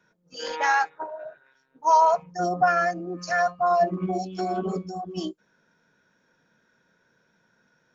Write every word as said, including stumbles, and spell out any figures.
রাখো ভক্ত বাঞ্ছা কল্পতরু তুমি